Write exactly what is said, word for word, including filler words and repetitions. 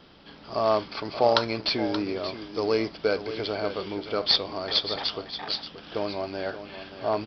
uh, from falling into the uh, the lathe bed because I have it moved up so high. So that's what's going on there. Um,